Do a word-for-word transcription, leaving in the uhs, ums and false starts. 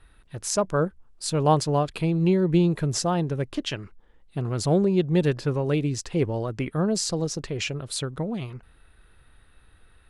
At supper, Sir Launcelot came near being consigned to the kitchen, and was only admitted to the ladies' table at the earnest solicitation of Sir Gawain.